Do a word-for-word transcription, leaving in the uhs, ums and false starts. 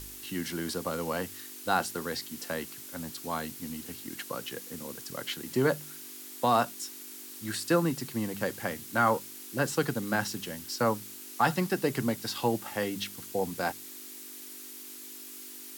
huge loser, by the way. That's the risk you take, and it's why you need a huge budget in order to actually do it. But you still need to communicate pain. Now, let's look at the messaging. So I think that they could make this whole page perform better.